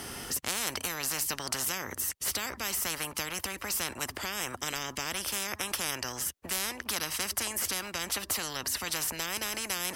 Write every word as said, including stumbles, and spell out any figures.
and irresistible desserts. Start by saving thirty-three percent with Prime on all body care and candles. Then get a fifteen-stem bunch of tulips for just nine ninety-nine